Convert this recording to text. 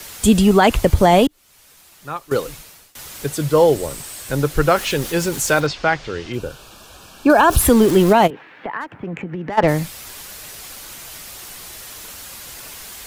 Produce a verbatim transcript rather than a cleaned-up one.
Did you like the play? Not really. It's a dull one, and the production isn't satisfactory either. You're absolutely right. The acting could be better.